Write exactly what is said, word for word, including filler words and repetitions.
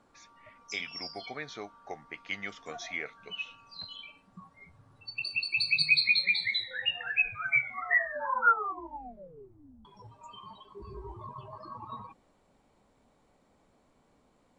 El grupo comenzó con pequeños conciertos.